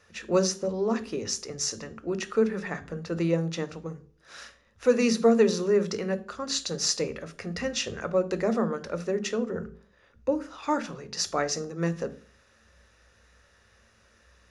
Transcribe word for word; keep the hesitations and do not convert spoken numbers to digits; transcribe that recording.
which was the luckiest incident which could have happened to the young gentleman, for these brothers lived in a constant state of contention about the government of their children, both heartily despising the method